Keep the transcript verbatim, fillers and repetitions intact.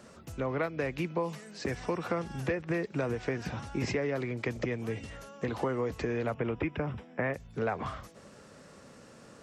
Los grandes equipos se forjan desde la defensa. Y si hay alguien que entiende el juego este de la pelotita, es Lama.